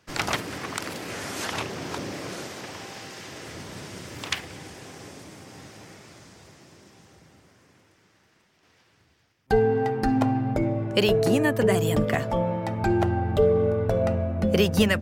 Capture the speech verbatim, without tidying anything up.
Регина Тодоренко. Регина